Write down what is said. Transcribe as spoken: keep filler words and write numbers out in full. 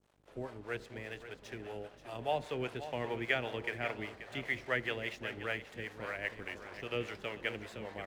important risk management tool. Um, also with this farm, but we got to look at how do we decrease regulation and red tape for our equities. So those are some going to be some of my